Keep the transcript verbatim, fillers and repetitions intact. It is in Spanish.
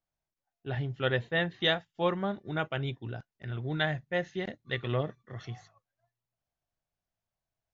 Las inflorescencias forman una panícula, en algunas especies de color rojizo.